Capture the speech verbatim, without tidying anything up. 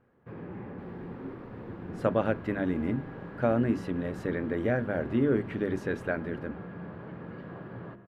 Sabahattin Ali'nin Kaan'ı isimli eserinde yer verdiği öyküleri seslendirdim.